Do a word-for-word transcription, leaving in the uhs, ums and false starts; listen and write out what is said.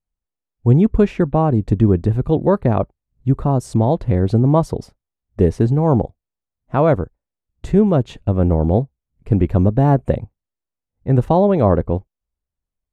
When you push your body to do a difficult workout, you cause small tears in the muscles. This is normal. However, too much of a normal can become a bad thing. In the following article,